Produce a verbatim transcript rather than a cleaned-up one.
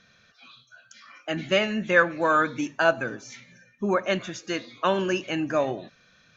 And then there were the others, who were interested only in gold.